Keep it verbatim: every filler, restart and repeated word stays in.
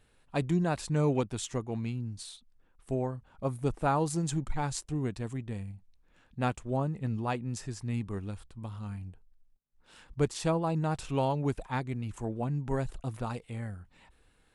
I do not know what the struggle means, for, of the thousands who pass through it every day, not one enlightens his neighbor left behind. But shall I not long with agony for one breath of thy air,